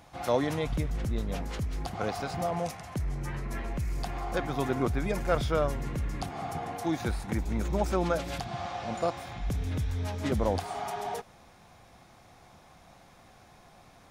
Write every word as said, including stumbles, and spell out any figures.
Kaujinieki, vieniem preses namu. Epizode ļoti vienkārša. Puisis grib viņus nofilmēt, un tad piebrauc